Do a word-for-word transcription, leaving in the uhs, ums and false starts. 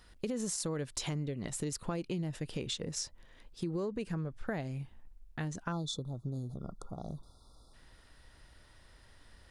It is a sort of tenderness that is quite inefficacious. He will become a prey, as I should have made him a prey.